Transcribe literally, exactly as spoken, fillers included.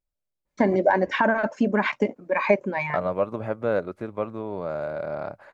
عشان نبقى نتحرك فيه براحت... براحتنا يعني. انا برضو بحب الاوتيل برضو، آه،